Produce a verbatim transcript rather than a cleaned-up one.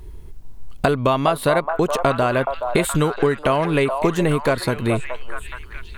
Alabama ਸਰਬ ਉੱਚ ਅਦਾਲਤ ਇਸ ਨੂੰ ਉਲਟਾਉਣ ਲਈ ਕੁਝ ਨਹੀਂ ਕਰ ਸਕਦੀ।